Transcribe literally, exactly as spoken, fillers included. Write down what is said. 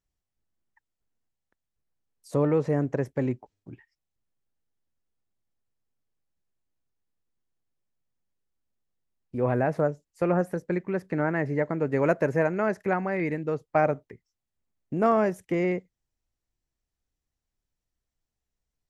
Solo sean tres películas. Y ojalá so- solo esas tres películas que no van a decir ya cuando llegó la tercera. No, es que la vamos a dividir en dos partes. No, es que